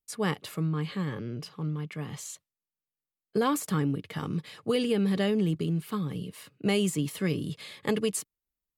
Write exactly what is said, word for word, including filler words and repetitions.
sweat from my hand on my dress. Last time we'd come, William had only been five, Maisie three, and we'd